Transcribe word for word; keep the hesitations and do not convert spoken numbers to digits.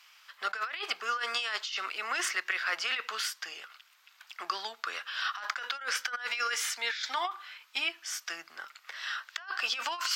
Но говорить было не о чем, и мысли приходили пустые, глупые, от которых становилось смешно и стыдно. Так его все